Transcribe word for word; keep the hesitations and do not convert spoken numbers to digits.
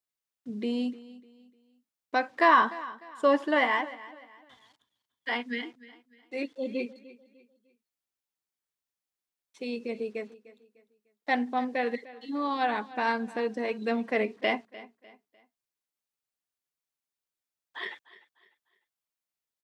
D. पक्का? सोच लो यार। टाइम है। ठीक है ठीक ठीक है ठीक है कंफर्म कर देती हूँ और आपका आंसर जो है एकदम करेक्ट है।